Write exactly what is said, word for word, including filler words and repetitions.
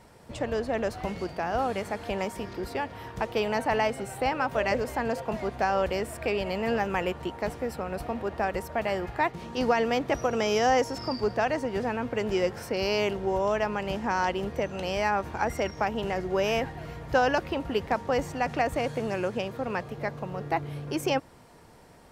mucho el uso de los computadores aquí en la institución. Aquí hay una sala de sistema, fuera de eso están los computadores que vienen en las maleticas, que son los computadores para educar. Igualmente, por medio de esos computadores ellos han aprendido Excel, Word, a manejar Internet, a hacer páginas web, todo lo que implica pues la clase de tecnología informática como tal. Y siempre